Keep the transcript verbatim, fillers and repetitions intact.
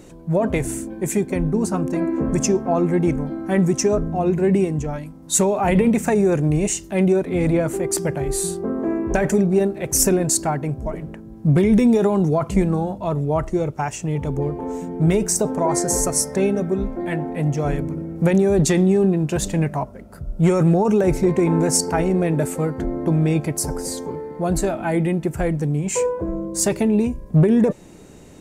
What if, if you can do something which you already know and which you are already enjoying? So identify your niche and your area of expertise. That will be an excellent starting point. Building around what you know or what you are passionate about makes the process sustainable and enjoyable. When you have a genuine interest in a topic, you are more likely to invest time and effort to make it successful. Once you have identified the niche, secondly, build a